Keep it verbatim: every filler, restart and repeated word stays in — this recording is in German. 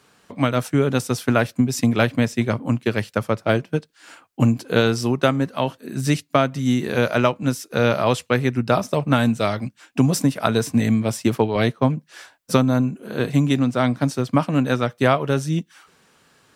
mal dafür, dass das vielleicht ein bisschen gleichmäßiger und gerechter verteilt wird und äh, so damit auch sichtbar die äh, Erlaubnis äh, ausspreche, du darfst auch Nein sagen. Du musst nicht alles nehmen, was hier vorbeikommt, sondern äh, hingehen und sagen, kannst du das machen? Und er sagt ja oder sie.